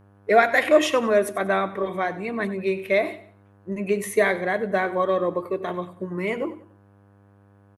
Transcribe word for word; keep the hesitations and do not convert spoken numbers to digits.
Eu até que eu chamo eles para dar uma provadinha, mas ninguém quer. Ninguém se agrada da gororoba que eu estava comendo.